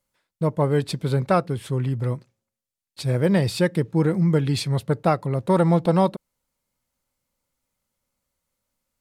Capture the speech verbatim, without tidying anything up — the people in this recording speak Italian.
dopo averci presentato il suo libro C'è Venezia, che è pure un bellissimo spettacolo. L'attore molto noto